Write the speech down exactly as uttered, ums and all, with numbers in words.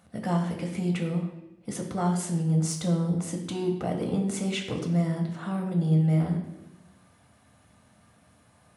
The Gothic cathedral is a blossoming in stone subdued by the insatiable demand of harmony in man.